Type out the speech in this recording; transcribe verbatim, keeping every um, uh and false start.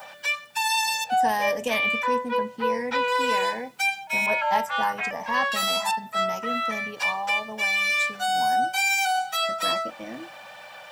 Because, again, if it's increasing from here to here, then what x value did that happen? It happened from negative infinity all the way to one. So bracket in.